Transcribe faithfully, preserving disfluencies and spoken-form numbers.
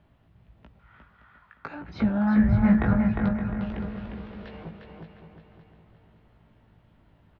Как дела, Света?